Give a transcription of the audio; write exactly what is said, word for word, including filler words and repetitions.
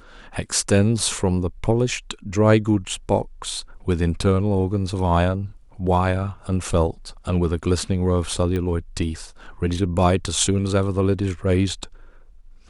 extends from the polished dry goods box with internal organs of iron, wire and felt, and with a glistening row of celluloid teeth, ready to bite as soon as ever the lid is raised.